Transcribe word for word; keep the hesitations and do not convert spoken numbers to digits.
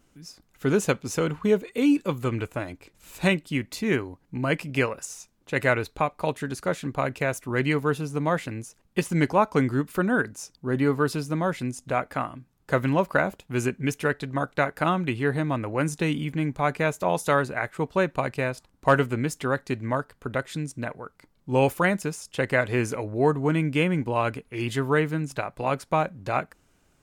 For this episode, we have eight of them to thank. Thank you to Mike Gillis. Check out his pop culture discussion podcast, Radio versus the Martians. It's the McLaughlin Group for nerds, radio versus the martians dot com. Kevin Lovecraft, visit misdirected mark dot com to hear him on the Wednesday evening podcast All-Stars Actual Play podcast, part of the Misdirected Mark Productions Network. Lowell Francis, check out his award-winning gaming blog, age of ravens dot blogspot dot com.